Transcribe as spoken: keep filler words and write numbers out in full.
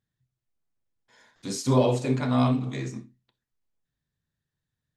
Bist du auf den Kanaren gewesen?